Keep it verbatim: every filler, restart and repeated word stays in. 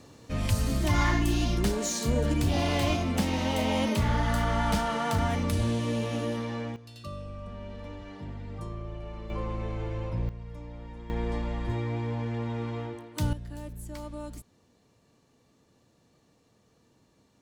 Da mi dušu grijene rani. A kad s ovog